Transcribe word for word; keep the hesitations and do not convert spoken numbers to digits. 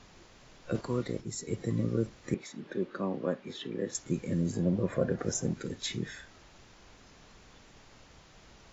A goal that is attainable takes into account what is realistic and reasonable for the person to achieve.